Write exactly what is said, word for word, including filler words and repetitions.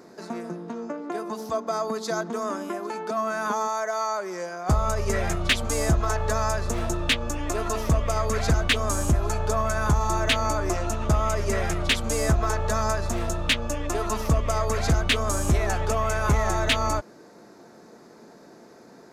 Give a fuck about what y'all doing, yeah, we going hard, oh yeah, oh yeah. Just me and my dogs, yeah. Give a fuck about what y'all doing, yeah, we going hard, oh yeah, oh yeah. Just me and my dogs, yeah. Give a fuck about what y'all doing, yeah, going hard, oh